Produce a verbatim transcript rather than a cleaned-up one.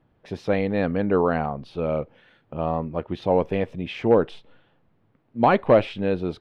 Texas A and M, end arounds, uh, um, like we saw with Anthony Schwartz. My question is, is